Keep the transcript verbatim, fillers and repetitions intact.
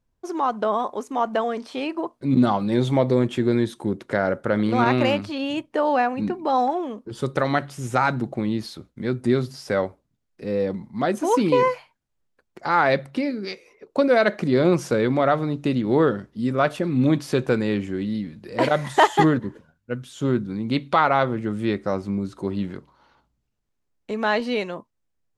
Os modão, os modão antigo? Não, nem os modão antigo eu não escuto, cara. Pra mim Não não. acredito, é muito bom. Eu sou traumatizado com isso. Meu Deus do céu. É, mas Por quê? assim, ah, é porque eh, quando eu era criança, eu morava no interior e lá tinha muito sertanejo e era absurdo, cara. Era absurdo. Ninguém parava de ouvir aquelas músicas horríveis. Imagino.